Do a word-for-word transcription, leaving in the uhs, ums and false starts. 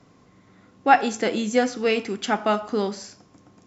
what is the easiest way to Chapel Close